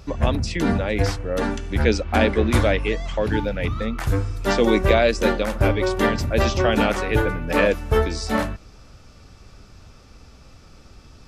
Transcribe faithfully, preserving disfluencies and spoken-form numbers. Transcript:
I'm too nice, bro, because I believe I hit harder than I think. So with guys that don't have experience, I just try not to hit them in the head because